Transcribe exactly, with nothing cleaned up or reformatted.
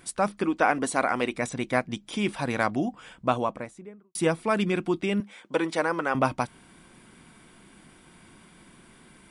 Staf Kedutaan Besar Amerika Serikat di Kiev hari Rabu bahwa Presiden Rusia Vladimir Putin berencana menambah pas